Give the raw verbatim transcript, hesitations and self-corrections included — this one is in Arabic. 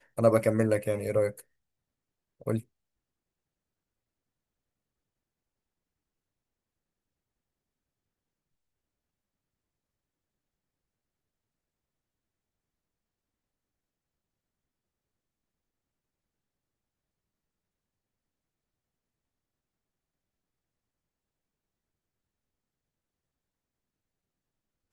انا بكمل لك يعني، ايه رايك؟ قلت.